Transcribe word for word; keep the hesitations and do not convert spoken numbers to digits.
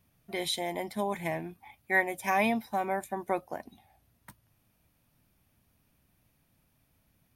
audition and told him, "You're an Italian plumber from Brooklyn."